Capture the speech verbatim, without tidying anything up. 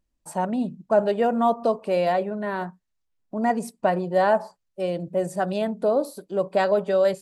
a mí. Cuando yo noto que hay una, una disparidad en pensamientos, lo que hago yo es